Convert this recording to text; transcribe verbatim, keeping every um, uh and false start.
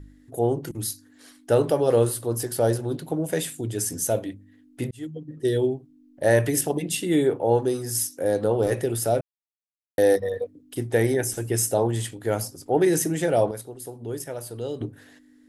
encontros, tanto amorosos quanto sexuais, muito como um fast food, assim, sabe? Pediu, obteu, é, principalmente homens é, não héteros, sabe? Que tem essa questão de, tipo, que as- homens assim no geral, mas quando são dois se relacionando.